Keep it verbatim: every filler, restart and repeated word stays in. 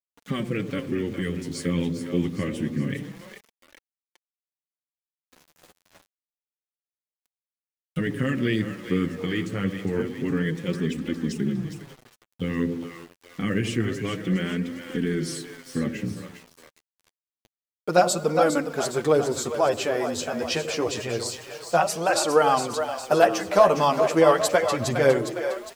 confident that we will be able to sell all the cars we can make. I mean, currently, the, the lead time for ordering a Tesla is ridiculously long. So, our issue is not demand, it is production. But that's at the moment because of the global supply chains and the chip shortages. That's less around electric car demand, which we are expecting to go